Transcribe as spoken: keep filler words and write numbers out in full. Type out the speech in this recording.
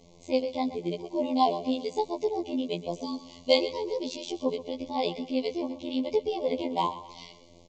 සේවකයන් දෙදෙනෙකු කොරෝනා රෝගීන් ලෙස හඳුනා ගැනීමෙන් පසු වැලිකන්ද විශේෂ කොවිඩ් ප්‍රතිකාර ඒකකයේ වෙත යොමු කිරීමට පියවර ගන්නා.